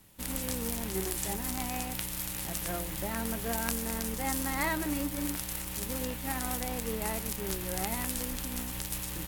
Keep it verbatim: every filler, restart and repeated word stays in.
and I'm gonna have. I drove down my gun and then my ammunition. To the eternal day, the Argentine and beating.